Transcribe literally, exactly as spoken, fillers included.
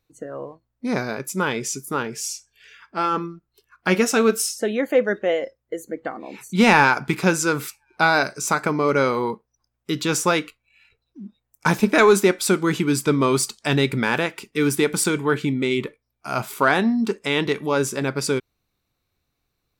too. Yeah, it's nice. It's nice. Um, I guess I would... S- so your favorite bit is McDonald's. Yeah, because of uh, Sakamoto. It just, like... I think that was the episode where he was the most enigmatic. It was the episode where he made a friend, and it was an episode